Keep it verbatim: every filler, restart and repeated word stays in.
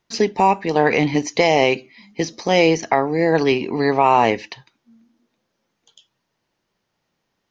Immensely popular in his day, his plays are rarely revived.